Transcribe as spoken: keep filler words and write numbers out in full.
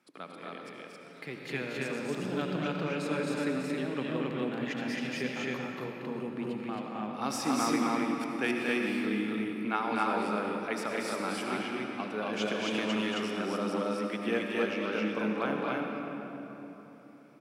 Keď som bodnul na tom, na to, že som si neurobil najšťastnejšie, ako to urobiť mal. Asi mali v tej chvíli naozaj aj sa snažili, ale teda ešte o niečo dôrazili, kde leží ten problém.